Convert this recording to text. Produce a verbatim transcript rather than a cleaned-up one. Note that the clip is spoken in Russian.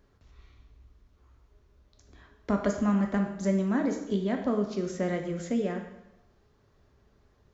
папа с мамой там занимались и я получился родился я